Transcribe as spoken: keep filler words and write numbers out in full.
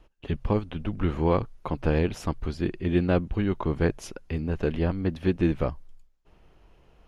L'épreuve de double voit quant à elle s'imposer Elena Brujakovets et Natalia Medvedeva.